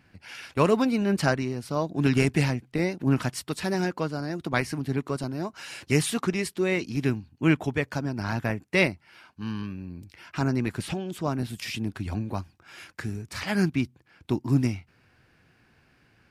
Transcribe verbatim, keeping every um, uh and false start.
여러분 있는 자리에서 오늘 예배할 때 오늘 같이 또 찬양할 거잖아요. 또 말씀을 들을 거잖아요. 예수 그리스도의 이름을 고백하며 나아갈 때 음, 하나님의 그 성소 안에서 주시는 그 영광, 그 찬란한 빛, 또 은혜,